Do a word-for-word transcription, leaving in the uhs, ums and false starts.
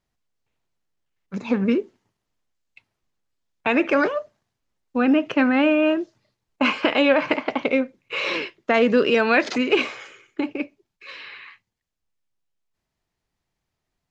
بتحبيه؟ انا كمان. وانا كمان. ايوه. ايوه. تعالي دوقي يا مرتي.